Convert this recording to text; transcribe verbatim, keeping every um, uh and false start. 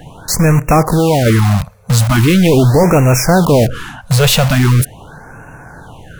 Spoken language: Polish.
pismem tak wołają: zbawienie u Boga naszego zasiadają